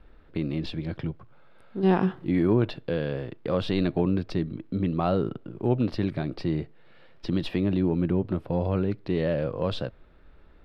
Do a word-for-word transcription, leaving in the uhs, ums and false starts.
en, en svingerklub. Ja. I øvrigt øh, også en af grundene til min meget åbne tilgang til, til mit svingerliv og mit åbne forhold, ikke? Det er også, at